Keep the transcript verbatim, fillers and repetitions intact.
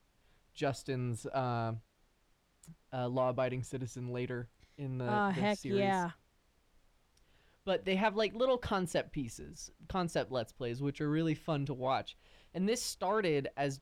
Justin's uh, uh, law-abiding citizen later in the, uh, the heck series. Yeah. But they have like little concept pieces, concept Let's Plays, which are really fun to watch. And this started as